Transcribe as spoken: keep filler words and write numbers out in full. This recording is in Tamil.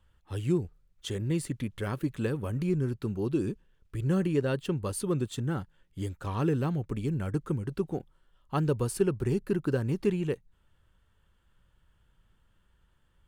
ஐயோ! சென்னை சிட்டி டிராஃபிக்ல வண்டிய நிறுத்தும்போது பின்னாடி ஏதாச்சும் பஸ் வந்துச்சுன்னா என் காலெல்லாம் அப்படியே நடுக்கம் எடுத்துக்கும். அந்த பஸ்ஸுல பிரேக் இருக்குதானே தெரியல.